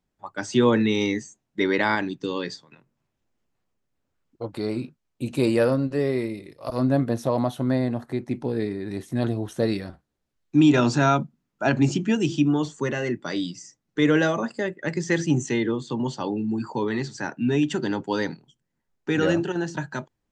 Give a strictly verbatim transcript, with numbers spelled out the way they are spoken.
vacaciones de verano y todo eso, ¿no? Ok. ¿Y qué? ¿Y a dónde, a dónde han pensado más o menos? ¿Qué tipo de destino les gustaría? Mira, o sea, al principio dijimos fuera del país, pero la verdad es que hay, hay que ser sinceros, somos aún muy jóvenes, o sea, no he dicho que no podemos, pero Ya. dentro de nuestras capacidades